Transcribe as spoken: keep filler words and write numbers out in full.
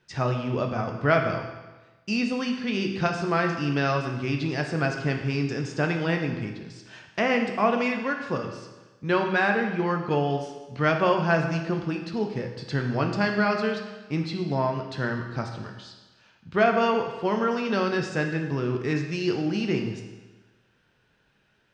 tell you about Brevo. Easily create customized emails, engaging S M S campaigns, and stunning landing pages, and automated workflows. No matter your goals, Brevo has the complete toolkit to turn one-time browsers into long-term customers. Brevo, formerly known as Sendinblue, is the leading